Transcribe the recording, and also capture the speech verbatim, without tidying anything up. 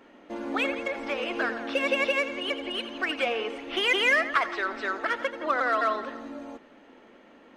Wednesdays are Kids Eat Free Days here at Jurassic World.